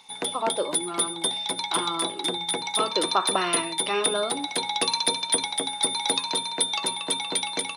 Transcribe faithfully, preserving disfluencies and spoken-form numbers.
pho tượng uh, uh, pho tượng Phật Bà cao lớn.